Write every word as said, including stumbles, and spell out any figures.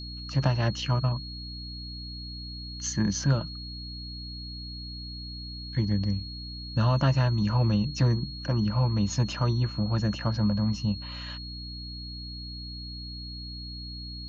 就大家挑到紫色，对对对，然后大家以后每就以后每次挑衣服或者挑什么东西。